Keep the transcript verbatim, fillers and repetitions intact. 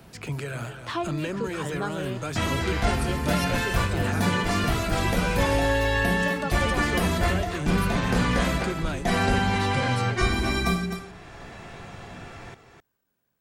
타인이 그 갈망을 여기까지 말씀하시는